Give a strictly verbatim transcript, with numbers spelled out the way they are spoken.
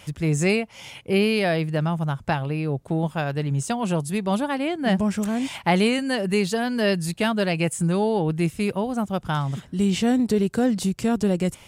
du plaisir. Et euh, évidemment, on va en reparler au cours euh, de l'émission aujourd'hui. Bonjour Aline. Bonjour Anne. Aline, des jeunes du cœur de la Gatineau au défi Ose entreprendre. Les jeunes de l'école du cœur de la Gatineau